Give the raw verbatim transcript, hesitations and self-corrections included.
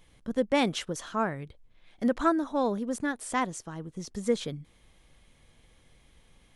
but the bench was hard, and upon the whole he was not satisfied with his position.